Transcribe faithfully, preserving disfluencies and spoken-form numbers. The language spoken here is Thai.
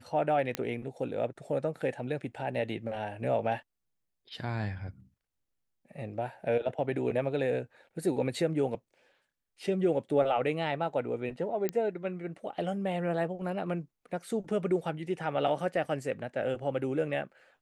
ข้อด้อยในตัวเองทุกคนหรือว่าทุกคนต้องเคยทำเรื่องผิดพลาดในอดีตมานึกออกไหมใช่ครับเห็นปะเออแล้วพอไปดูเนี่ยมันก็เลยรู้สึกว่ามันเชื่อมโยงกับเชื่อมโยงกับตัวเราได้ง่ายมากกว่าดูอเวนเจอร์อเวนเจอร์มันเป็นพวกไอรอนแมนอะไรพวกนั้นอ่ะมันนักสู้เพื่อประดุงความยุติธรรมอะเราก็เข้าใจคอนเซปต์นะแต่เออพอมาดูเรื่องเนี้ย